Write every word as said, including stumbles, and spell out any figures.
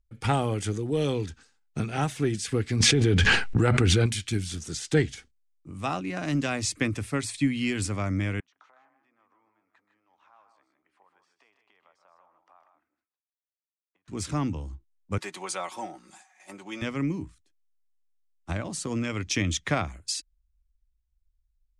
power to the world, and athletes were considered representatives of the state. Valia and I spent the first few years of our marriage crammed in a room in communal housing before the state gave us our own apartment. It was humble, but it was our home, and we never moved. I also never changed cars.